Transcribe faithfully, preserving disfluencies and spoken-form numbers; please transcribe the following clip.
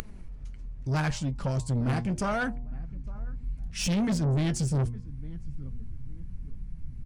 Lashley costing McIntyre. Sheamus advances to the